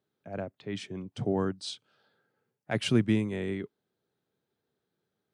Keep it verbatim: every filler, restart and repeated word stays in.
adaptation towards actually being a